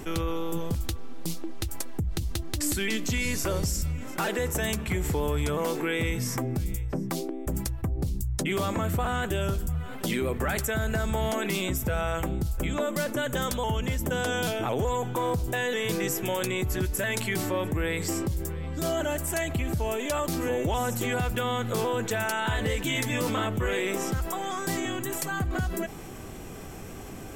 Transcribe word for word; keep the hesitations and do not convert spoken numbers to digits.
Sweet Jesus, I dey thank you for your grace. You are my Father, you are brighter than morning star. You are brighter than morning star. I woke up early this morning to thank you for grace. Lord, I thank you for your grace. For what you have done, oh Jah, I dey give you my praise. Only you deserve my praise.